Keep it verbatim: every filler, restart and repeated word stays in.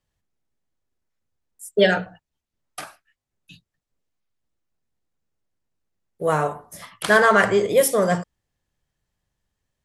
Sì, eh. Wow. No, no, ma io sono d'accordo.